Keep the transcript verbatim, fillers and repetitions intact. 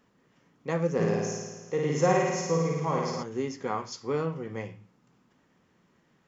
Nevertheless, the desired smoking points on these grounds will remain.